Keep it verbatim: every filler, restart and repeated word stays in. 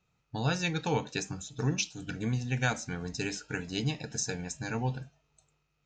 Малайзия готова к тесному сотрудничеству с другими делегациями в интересах проведения этой совместной работы.